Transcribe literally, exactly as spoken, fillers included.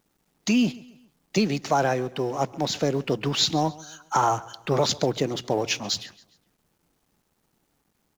Tí, tí vytvárajú tú atmosféru, to dusno a tú rozpoltenú spoločnosť.